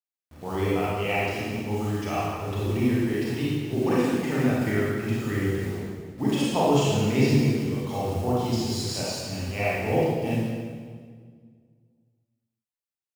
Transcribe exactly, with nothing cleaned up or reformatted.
Worry about the I T people over your job, ability, or creativity? Well, what if you turn that fear into creative fuel? We just published an amazing new book called The Four Keys to Success in an A I World, and